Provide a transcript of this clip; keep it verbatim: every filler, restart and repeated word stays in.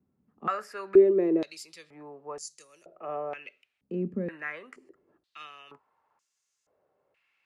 Also, bear in mind that this interview was done on April ninth. Um,